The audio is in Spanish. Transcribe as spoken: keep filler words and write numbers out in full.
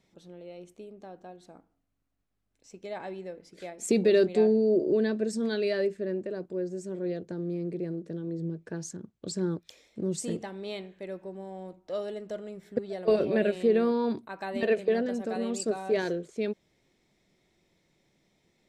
personalidad distinta o tal, o sea, sí que ha habido, sí que hay. Sí, pero tú una personalidad diferente la puedes desarrollar también criándote en la misma casa, o sea, no sé. Sí, también, pero como todo el entorno influye a lo mejor me refiero, me refiero al entorno social, cien por ciento.